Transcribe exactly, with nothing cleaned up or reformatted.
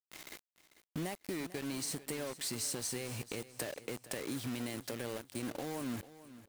näkyykö niissä teoksissa se, että, että ihminen todellakin on